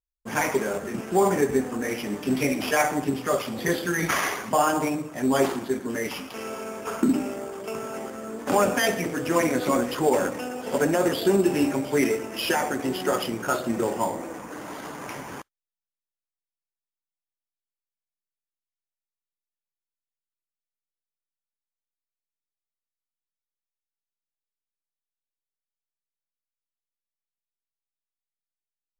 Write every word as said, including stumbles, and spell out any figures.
packet of informative information containing Shakman Construction's history, bonding, and license information. I want to thank you for joining us on a tour of another soon-to-be completed Shakman Construction custom-built home.